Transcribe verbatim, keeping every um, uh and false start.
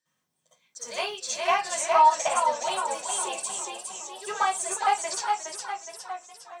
Today, Chicago is called as the Windy City. You might suspect the